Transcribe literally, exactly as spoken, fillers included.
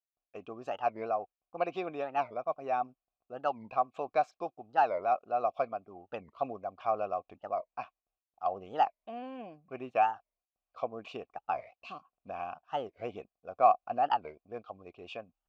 ไอ้ตัววิสัยทัศน์นี้เราก็ไม่ได้คิดคนเดียวนะแล้วก็พยายามระดมทำโฟกัสกลุ่มกลุ่มใหญ่เลยแล้วแล้วเราค่อยมาดูเป็นข้อมูลนำเข้าแล้วเราถึงจะแบบอ่ะเอาอย่างนี้แหละเพื่อที่จะคอมมูนิเคตกับไปนะฮะให้ให้เห็นแล้วก็อันนั้นอันหนึ่งเรื่องคอมมูนิเคชัน